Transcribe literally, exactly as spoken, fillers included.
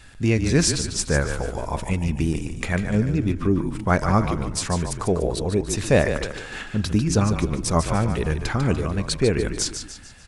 The existence, therefore, of any being can only be proved by arguments from its cause or its effect, and these arguments are founded entirely on experience.